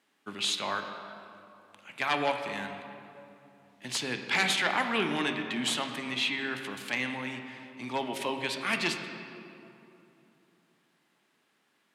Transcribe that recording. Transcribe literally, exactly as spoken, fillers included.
service start, a guy walked in and said, Pastor, I really wanted to do something this year for family in Global Focus. I just,